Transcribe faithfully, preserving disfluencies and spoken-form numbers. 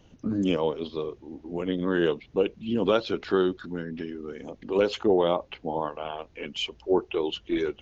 you know, as the winning ribs. But, you know, that's a true community event. Let's go out tomorrow night and support those kids.